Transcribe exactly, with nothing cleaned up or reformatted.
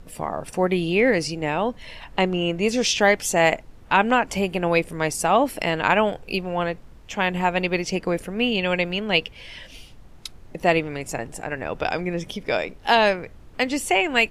for forty years, you know. I mean, these are stripes that I'm not taking away from myself, and I don't even want to try and have anybody take away from me, you know what I mean? Like, if that even made sense, I don't know, but I'm gonna keep going. Um, I'm just saying, like,